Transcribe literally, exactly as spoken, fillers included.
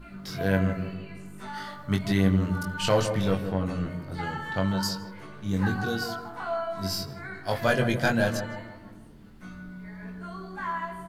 ähm, mit dem Schauspieler von also Thomas Ian Nicholas ist auch weiter bekannt als